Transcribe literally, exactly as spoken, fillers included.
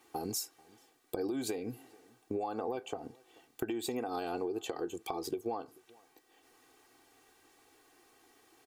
by losing one electron, producing an ion with a charge of positive one.